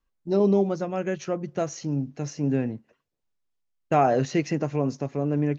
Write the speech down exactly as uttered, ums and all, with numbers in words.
Não, não, mas a Margaret Robbie tá sim, tá sim, Dani. Tá, eu sei que você tá falando, você tá falando da mina